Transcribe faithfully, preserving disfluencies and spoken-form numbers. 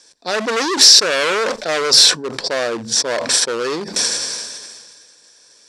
I believe so, Alice replied thoughtfully.